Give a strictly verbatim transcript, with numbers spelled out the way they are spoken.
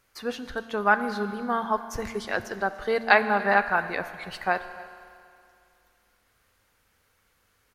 Inzwischen tritt Giovanni Sollima hauptsächlich als Interpret eigener Werke an die Öffentlichkeit.